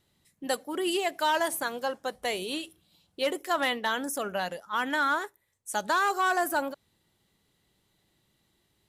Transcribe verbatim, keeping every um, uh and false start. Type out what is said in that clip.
இந்த குறுகிய கால சங்கல்பத்தை எடுக்க வேண்டாம்னு சொல்றாரு. ஆனா சதாகால சங்க